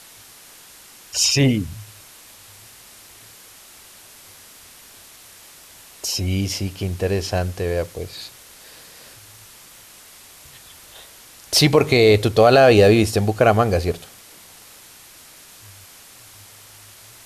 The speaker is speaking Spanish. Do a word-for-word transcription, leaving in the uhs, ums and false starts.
Sí, sí, sí, qué interesante, vea pues. Sí, porque tú toda la vida viviste en Bucaramanga, ¿cierto?